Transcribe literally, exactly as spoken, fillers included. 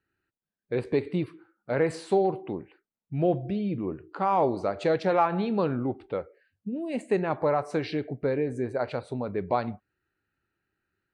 respectiv resortul, mobilul, cauza, ceea ce îl animă în luptă, nu este neapărat să-și recupereze acea sumă de bani,